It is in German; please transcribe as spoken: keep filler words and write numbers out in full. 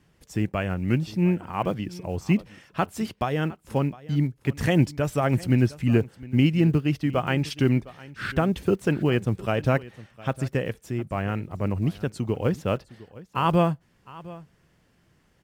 F C Bayern München, aber wie es aussieht, hat sich Bayern von ihm getrennt. Das sagen zumindest viele Medienberichte übereinstimmend. Stand vierzehn Uhr jetzt am Freitag, hat sich der F C Bayern aber noch nicht dazu geäußert. Aber